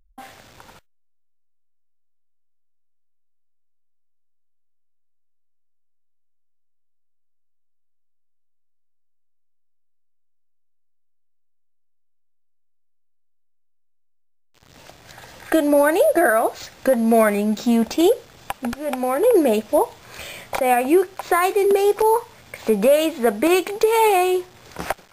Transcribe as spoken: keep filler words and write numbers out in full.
Good morning, girls. Good morning, Cutie. Good morning, Maple. Say, are you excited, Maple? 'Cause today's the big day.